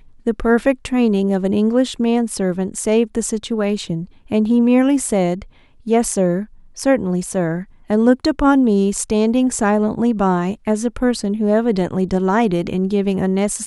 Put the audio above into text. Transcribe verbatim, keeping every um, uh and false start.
The perfect training of an English manservant saved the situation, and he merely said, "Yes, sir, certainly, sir," and looked upon me standing silently by as a person who evidently delighted in giving unnecessary